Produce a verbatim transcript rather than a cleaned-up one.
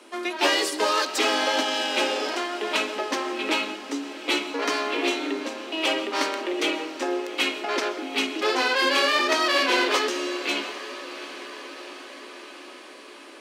Ice water.